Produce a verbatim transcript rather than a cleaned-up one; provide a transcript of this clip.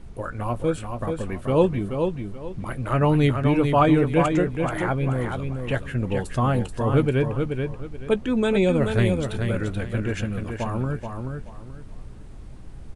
important office, office properly filled, you filled, you might not only not beautify only your district by having by those having objectionable, objectionable signs prohibited, prohibited, but do many but other do many things other to better the condition of the farmers. farmers.